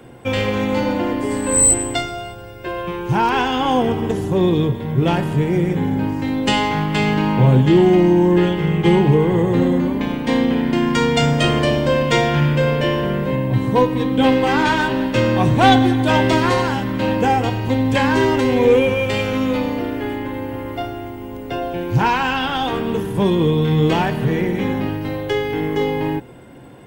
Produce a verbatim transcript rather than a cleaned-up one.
How wonderful life is while you're in the world. I hope you don't mind, I hope you don't mind that I put down in words how wonderful life is.